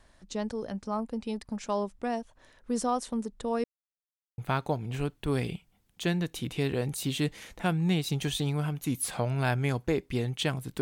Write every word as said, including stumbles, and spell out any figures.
Gentle and long-continued control of breath results from the toy 发共鸣，就说对，真的体贴的人其实他们内心就是因为他们自己从来没有被别人这样子对